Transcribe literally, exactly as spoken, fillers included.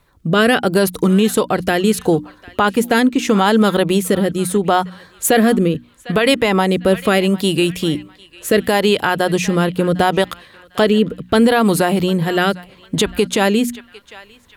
بارہ اگست انیس سو اڈتالیس کو پاکستان کے شمال مغربی سرحدی صوبہ سرحد میں بڑے پیمانے پر فائرنگ کی گئی تھی سرکاری اعداد و شمار کے مطابق قریب پندرہ مظاہرین ہلاک جبکہ چالیس